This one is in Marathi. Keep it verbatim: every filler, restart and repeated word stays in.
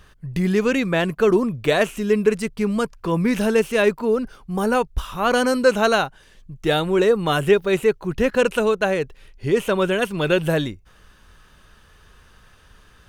डिलिव्हरी मॅनकडून गॅस सिलिंडरची किंमत कमी झाल्याचे ऐकून मला फार आनंद झाला. त्यामुळे माझे पैसे कुठे खर्च होत आहेत हे समजण्यास मदत झाली.